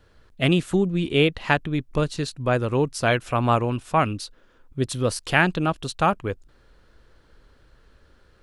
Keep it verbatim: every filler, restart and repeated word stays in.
Any food we ate had to be purchased by the roadside from our own funds, which was scant enough to start with.